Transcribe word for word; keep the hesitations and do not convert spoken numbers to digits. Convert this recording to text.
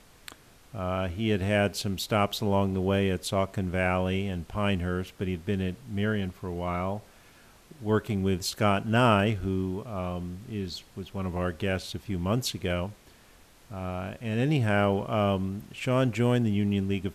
Uh, he had had some stops along the way at Saucon Valley and Pinehurst, but he'd been at Marion for a while, working with Scott Nye, who um, is was one of our guests a few months ago. Uh, and anyhow, um, Sean joined the Union League of